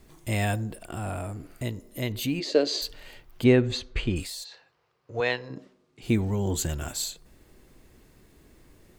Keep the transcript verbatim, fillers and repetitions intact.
And um, and and Jesus gives peace when he rules in us.